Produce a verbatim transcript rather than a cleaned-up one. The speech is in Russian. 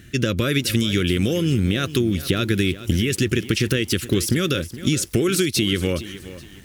и добавить в нее лимон, мяту, ягоды. Если предпочитаете вкус меда, используйте его.